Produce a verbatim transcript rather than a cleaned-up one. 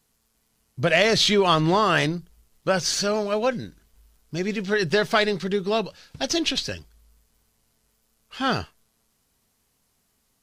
But A S U online, that's so I wouldn't. Maybe they're fighting Purdue Global. That's interesting. Huh.